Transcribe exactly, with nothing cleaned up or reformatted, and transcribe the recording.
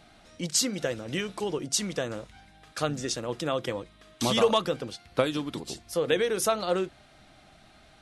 いちみたいな、流行度いちみたいな感じでしたね。沖縄県は黄色マークになってました。大丈夫ってこと？そう、レベルさんある